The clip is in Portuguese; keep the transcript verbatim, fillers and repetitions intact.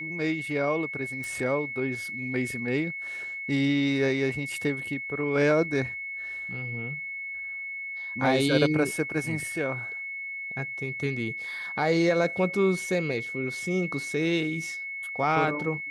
um mês de aula presencial, dois, um mês e meio, e aí a gente teve que ir pro E A D, Uhum. mas era para Aí. ser Hum, presencial. ah, te- entendi. Aí ela, quantos semestres? Foram cinco, seis, Foram quatro?